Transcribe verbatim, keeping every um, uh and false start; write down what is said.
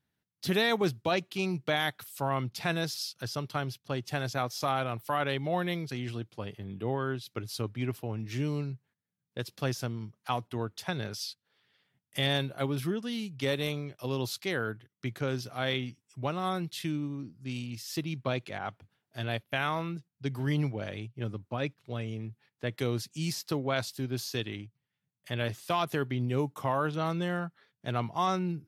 Today I was biking back from tennis. I sometimes play tennis outside on Friday mornings. I usually play indoors, but it's so beautiful in June. Let's play some outdoor tennis. And I was really getting a little scared because I went on to the City Bike app and I found the Greenway, you know, the bike lane that goes east to west through the city. And I thought there'd be no cars on there. And I'm on